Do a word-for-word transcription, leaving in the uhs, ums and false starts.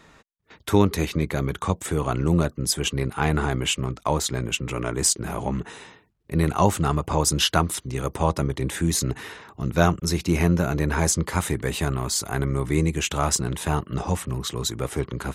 Tontechniker mit Kopfhörern lungerten zwischen den einheimischen und ausländischen Journalisten herum. In den Aufnahmepausen stampften die Reporter mit den Füßen und wärmten sich die Hände an den heißen Kaffeebechern aus einem nur wenige Straßen entfernten, hoffnungslos überfüllten Café.